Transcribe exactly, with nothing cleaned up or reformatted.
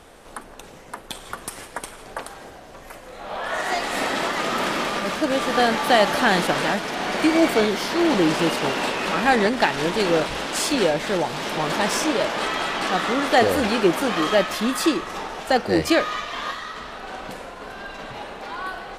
特别是在在看小霞丢分失误的一些球，马上人感觉这个气啊是往往下泄的啊，不是在自己给自己在提气，在鼓劲儿。